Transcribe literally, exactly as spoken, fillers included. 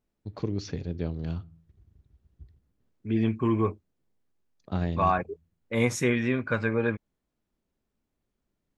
Kurgu seyrediyorum ya. Bilim kurgu. Aynen. Vay. En sevdiğim kategori